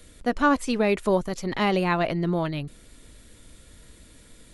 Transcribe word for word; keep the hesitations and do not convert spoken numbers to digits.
The party rode forth at an early hour in the morning.